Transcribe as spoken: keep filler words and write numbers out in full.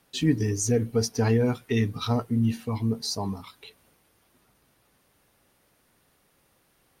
Le dessus des ailes postérieures est brun uniforme sans marques.